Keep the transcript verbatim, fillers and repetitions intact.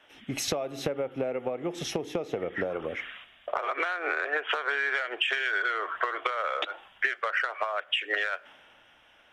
iqtisadi səbəbləri var, yoxsa sosial səbəbləri var? Mən hesab edirəm ki, burada birbaşa hakimiyyət